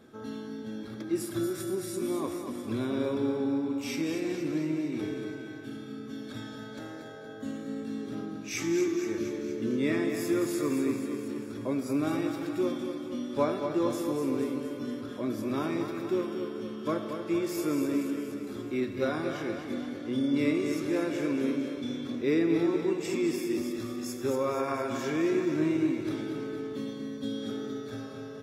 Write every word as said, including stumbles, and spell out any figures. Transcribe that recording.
Искусству снов наученный, чуя неотесанный, он знает, кто подосланный, он знает, кто подписанный и даже неизгаженный, и могут чистить скважины.